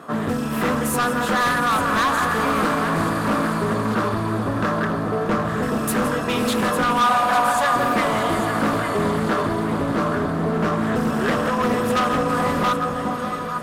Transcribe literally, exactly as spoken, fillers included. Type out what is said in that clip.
Feel the sunshine on my skin. To the beach 'cause I wanna go surfing. Let the waves run away.